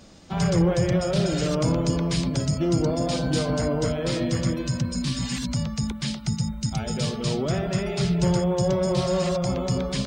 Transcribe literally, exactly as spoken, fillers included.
Highway alone and you on your way. I don't know anymore.